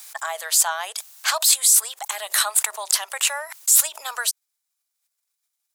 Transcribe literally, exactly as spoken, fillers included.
either side helps you sleep at a comfortable temperature. Sleep Number's